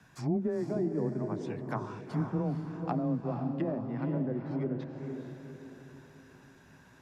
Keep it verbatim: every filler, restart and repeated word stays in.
두 개가 이게 어디로 갔을까? 김초롱 아나운서와 함께 이 한강다리 두 개를